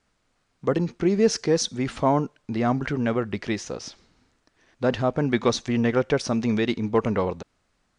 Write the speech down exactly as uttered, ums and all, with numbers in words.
But in previous case, we found the amplitude never decreases. That happened because we neglected something very important over there.